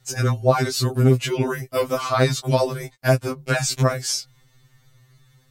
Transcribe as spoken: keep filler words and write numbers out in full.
and a wide assortment of jewelry of the highest quality at the best price.